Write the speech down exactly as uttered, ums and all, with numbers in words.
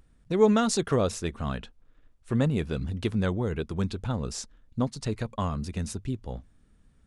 "They will massacre us," they cried, for many of them had given their word at the Winter Palace not to take up arms against the people.